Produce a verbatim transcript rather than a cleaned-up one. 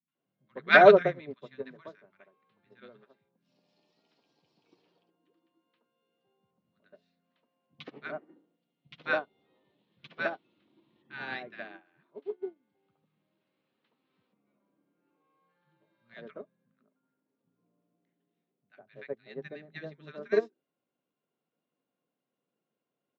Recuerda también mi poción de fuerza para que empiece los dos. Va, va, va. Ahí está. ¿Hay otro? Está perfecto. Ya, tenemos, ya hicimos los tres.